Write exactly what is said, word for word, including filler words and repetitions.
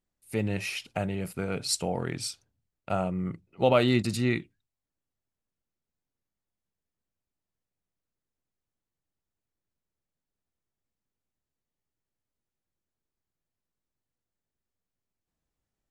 finished any of the stories. Um, what about you? Did you?